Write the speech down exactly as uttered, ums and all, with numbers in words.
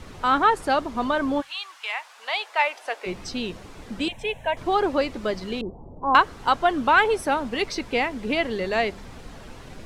अहाँ सब हमर मोहिनकेँ नहि काटि सकैत छी, दीची कठोर होइत बजलीह आ अपन बाँहिसँ वृक्षकेँ घेर लेलथि।